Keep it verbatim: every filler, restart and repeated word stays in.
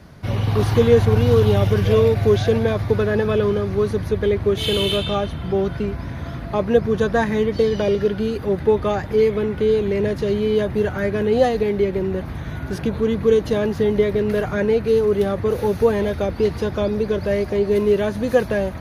उसके लिए सॉरी। और यहाँ पर जो क्वेश्चन मैं आपको बताने वाला हूँ ना, वो सबसे पहले क्वेश्चन होगा खास बहुत ही। आपने पूछा था हेड टैग डालकर कि ओप्पो का ए वन के लेना चाहिए या फिर आएगा नहीं आएगा इंडिया के अंदर। इसकी पूरी पूरे चांस है इंडिया के अंदर आने के। और यहाँ पर ओप्पो है ना काफ़ी अच्छा काम भी करता है, कहीं कहीं निराश भी करता है।